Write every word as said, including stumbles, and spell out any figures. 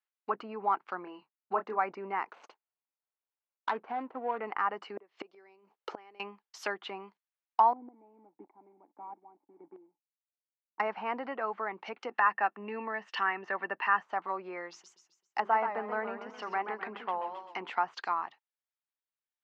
What do you want from me? What do I do next? I tend toward an attitude of figuring, planning, searching, all in the name of becoming what God wants me to be. I have handed it over and picked it back up numerous times over the past several years, as I have been learning to surrender control and trust God.